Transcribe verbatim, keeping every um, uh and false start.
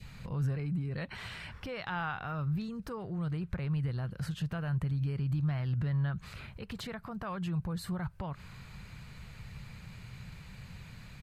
oserei dire, che ha vinto uno dei premi della Società Dante Alighieri di Melbourne e che ci racconta oggi un po' il suo rapporto